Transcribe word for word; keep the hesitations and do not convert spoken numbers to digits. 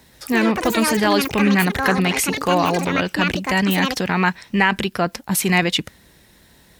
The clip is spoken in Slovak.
Áno, potom sa ďalej spomína napríklad Mexiko alebo Veľká Británia, ktorá má napríklad asi najväčší